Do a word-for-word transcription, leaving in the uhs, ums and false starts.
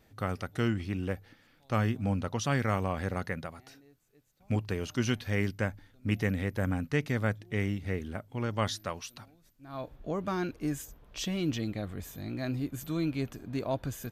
rikkailta köyhille tai montako sairaalaa he rakentavat. Mutta jos kysyt heiltä, miten he tämän tekevät, ei heillä ole vastausta. Now Orban is changing everything and he is doing it the opposite